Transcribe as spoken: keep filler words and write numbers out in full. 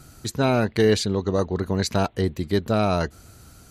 ¿Qué es lo que va a ocurrir con esta etiqueta?